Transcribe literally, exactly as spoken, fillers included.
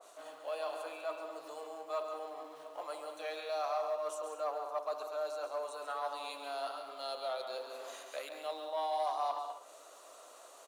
ويغفر لكم ذنوبكم ومن يطع الله ورسوله فقد فاز فوزا عظيما. أما بعد، فإن الله